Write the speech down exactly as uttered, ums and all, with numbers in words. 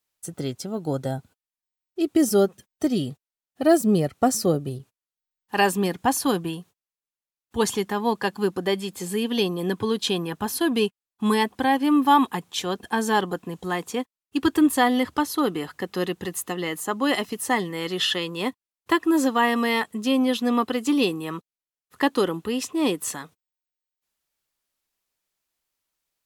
две тысячи третьего года. Эпизод три. Размер пособий. Размер пособий. После того, как вы подадите заявление на получение пособий, мы отправим вам отчет о заработной плате и потенциальных пособиях, которые представляют собой официальное решение, так называемое денежным определением, в котором поясняется: